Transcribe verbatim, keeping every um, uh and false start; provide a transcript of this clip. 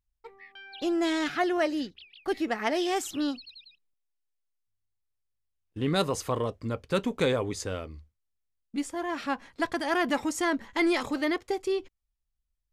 إنها حلوى لي، كتب عليها اسمي. لماذا اصفرت نبتتك يا وسام؟ بصراحة لقد أراد حسام أن يأخذ نبتتي